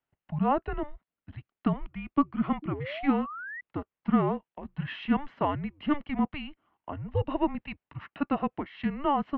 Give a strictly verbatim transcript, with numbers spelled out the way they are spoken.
पुरातनं रिक्तं दीपगृहं प्रविश्य तत्र अदृश्यं सान्निध्यं किमपि अन्वभवमिति पृष्ठतः पश्यन् आसम्।